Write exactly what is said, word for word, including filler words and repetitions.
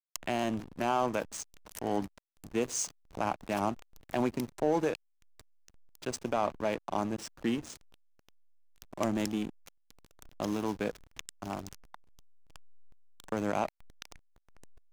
And now let's fold this flap down, and we can fold it just about right on this crease, or maybe a little bit um, further up.